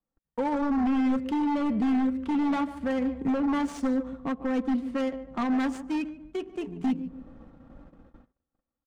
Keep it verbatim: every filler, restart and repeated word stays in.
Au mur qu'il est dur, qu'il l'a fait, le maçon, en quoi est-il fait? En mastic, tic tic tic.